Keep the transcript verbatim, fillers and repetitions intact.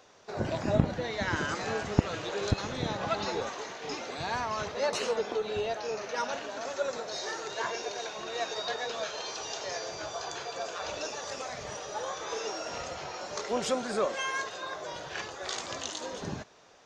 কোন শুনতেছ?